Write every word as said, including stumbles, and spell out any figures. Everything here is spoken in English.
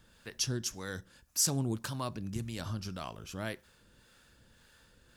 at church where someone would come up and give me a hundred dollars, right?